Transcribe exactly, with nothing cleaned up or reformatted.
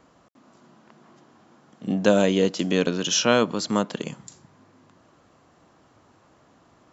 да я тебе разрешаю посмотри